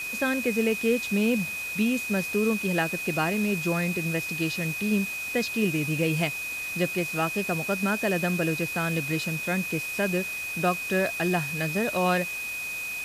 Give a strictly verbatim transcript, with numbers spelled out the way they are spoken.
किसान के ज़िले केच में बीस मजदूरों की हलाकत के बारे में जॉइंट इन्वेस्टिगेशन टीम तश्कील दे दी गई है, जबकि इस वाक़े का मुकदमा कल अदम बलूचिस्तान लिबरेशन फ्रंट के सदर डॉक्टर अल्लाह नज़र और